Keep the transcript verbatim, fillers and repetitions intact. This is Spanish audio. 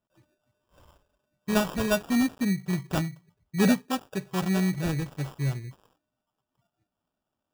Las relaciones implican grupos que forman redes sociales.